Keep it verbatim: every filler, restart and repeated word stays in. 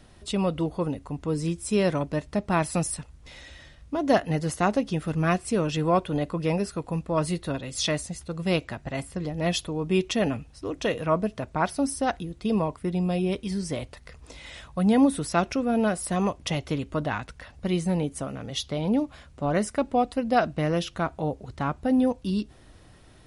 ćemo duhovne kompozicije Roberta Parsonsa. Mada nedostatak informacije o životu nekog engleskog kompozitora iz šesnaestog veka predstavlja nešto uobičajeno, slučaj Roberta Parsonsa i u tim okvirima je izuzetak. O njemu su sačuvana samo četiri podatka: priznanica o nameštenju, poreska potvrda, beleška o utapanju i